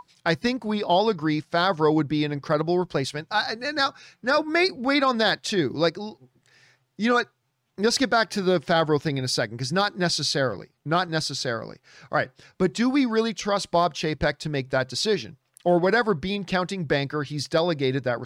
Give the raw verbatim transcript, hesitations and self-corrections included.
I think we all agree Favreau would be an incredible replacement. Uh, now, now, mate, wait on that too. Like, you know what? Let's get back to the Favreau thing in a second, because not necessarily, not necessarily. All right, but do we really trust Bob Chapek to make that decision, or whatever bean counting banker he's delegated that